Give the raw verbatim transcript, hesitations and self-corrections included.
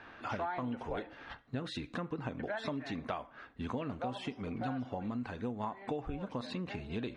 係崩潰，有時根本係無心戰鬥。如果能夠說明任何問題嘅話，過去一個星期以嚟